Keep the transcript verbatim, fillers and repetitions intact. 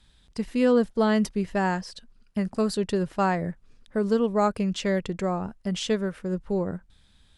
to feel if blinds be fast, and closer to the fire, her little rocking chair to draw, and shiver for the poor.